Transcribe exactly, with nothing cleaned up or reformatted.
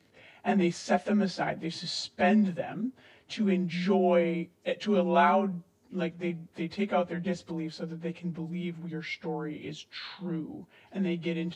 and they set them aside. They suspend them to enjoy, to allow, like they, they take out their disbelief so that they can believe your story is true, and they get into